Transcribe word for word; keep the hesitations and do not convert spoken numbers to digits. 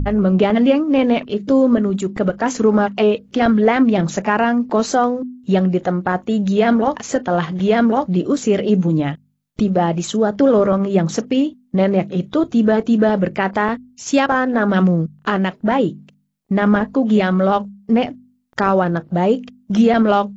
dan menggandeng nenek itu menuju ke bekas rumah E Kiam Lam yang sekarang kosong, yang ditempati Giam Lok setelah Giam Lok diusir ibunya. Tiba di suatu lorong yang sepi, nenek itu tiba-tiba berkata, "Siapa namamu, anak baik?" "Namaku Giam Lok, Nek." "Kau anak baik, Giam Lok?"